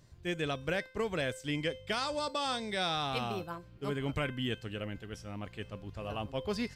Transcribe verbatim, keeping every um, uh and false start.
della Black Pro Wrestling Kawabanga. Evviva. Dovete comprare il biglietto, chiaramente questa è una marchetta buttata là un po' così.